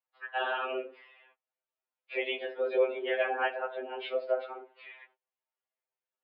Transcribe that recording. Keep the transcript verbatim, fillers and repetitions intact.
Ähm, für die Diskussion, die wir dann halt hatten, am Schluss davon.